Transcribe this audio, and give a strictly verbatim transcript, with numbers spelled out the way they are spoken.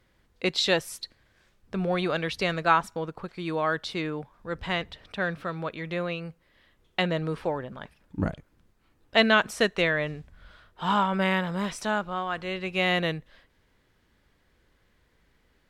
It's just the more you understand the gospel, the quicker you are to repent, turn from what you're doing, and then move forward in life. Right. And not sit there and, oh man, I messed up. Oh, I did it again. And